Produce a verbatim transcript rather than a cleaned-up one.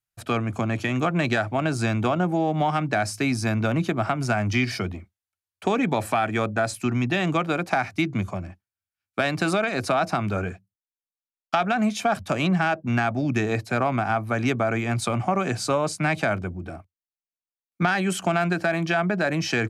رفتار میکنه که انگار نگهبان زندانه و ما هم دسته زندانی که به هم زنجیر شدیم. طوری با فریاد دستور میده انگار داره تهدید میکنه و انتظار اطاعت هم داره. قبلا هیچ وقت تا این حد نبود احترام اولیه برای انسانها رو احساس نکرده بودم. مایوس کننده ترین جنبه در این شرکت